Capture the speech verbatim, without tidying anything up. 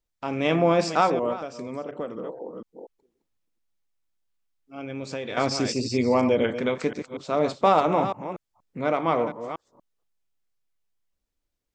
A Nemo es agua, ¿verdad? Si no me recuerdo. Ah, Nemo es aire. Ah, sí, sí, sí, Wanderer. Creo que tú sabes espada, ¿no? No era mago.